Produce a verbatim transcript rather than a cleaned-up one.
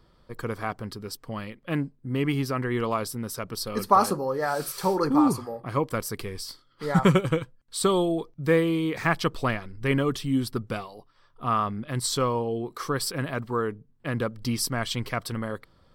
that could have happened to this point. And maybe he's underutilized in this episode. It's possible. But, yeah, it's totally possible. Ooh, I hope that's the case. Yeah. So they hatch a plan. They know to use the bell. Um, and so Chris and Edward end up de-smashing Captain America.